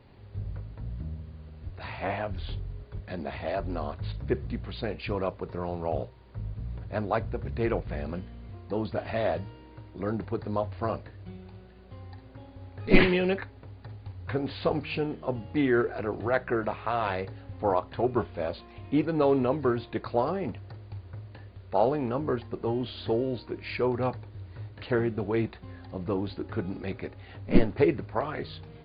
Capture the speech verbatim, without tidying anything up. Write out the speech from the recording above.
The haves and the have-nots, fifty percent showed up with their own role. And like the potato famine, those that had learned to put them up front. In Munich, consumption of beer at a record high for Oktoberfest, even though numbers declined. Falling numbers, but those souls that showed up carried the weight of those that couldn't make it and paid the price.